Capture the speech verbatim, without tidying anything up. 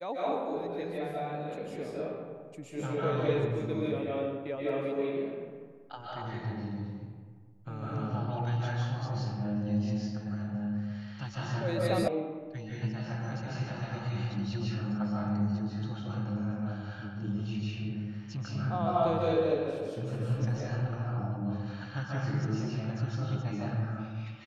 小火锅那些番角色，就是会会会跟比较比较多一点。啊，对对对对对对。呃，后面的去靠什么年轻时候可能大家会像对大家可能而且是大家都可以追求的很法律，就做出很多的努力去去尽可能啊，对对对对，是的，是的，这是很好的，就比之前那个追求比赛一样。